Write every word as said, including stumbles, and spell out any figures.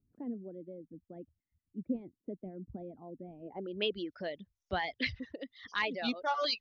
kind of what it is. It's like you can't sit there and play it all day. I mean, maybe you could, but I don't. You probably